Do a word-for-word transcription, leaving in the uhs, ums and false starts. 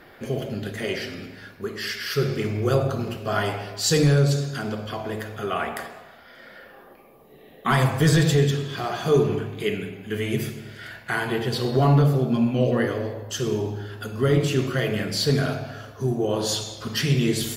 Important occasion which should be welcomed by singers and the public alike. I have visited her home in Lviv, and it is a wonderful memorial to a great Ukrainian singer who was Puccini's